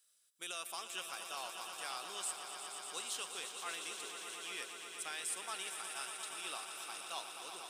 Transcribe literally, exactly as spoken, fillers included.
为了防止海盗绑架勒索，国际社会二零零九年一月在索马里海岸成立了海盗活动